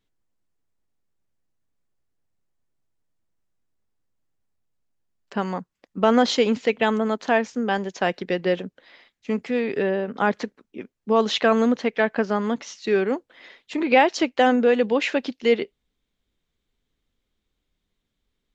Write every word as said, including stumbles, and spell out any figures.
Tamam. Bana şey Instagram'dan atarsın, ben de takip ederim. Çünkü e, artık bu alışkanlığımı tekrar kazanmak istiyorum. Çünkü gerçekten böyle boş vakitleri